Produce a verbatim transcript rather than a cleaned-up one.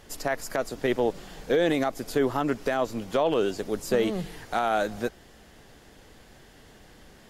Tax cuts for people earning up to two hundred thousand dollars, it would see mm. uh, that